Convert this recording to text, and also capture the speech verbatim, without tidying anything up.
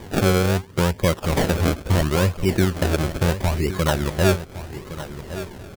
ثور با پادشاه همراه یه دور به همراه کننده